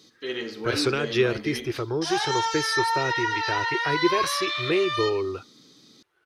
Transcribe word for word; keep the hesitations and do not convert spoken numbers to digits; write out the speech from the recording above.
Personaggi e artisti famosi sono spesso stati invitati ai diversi May Ball.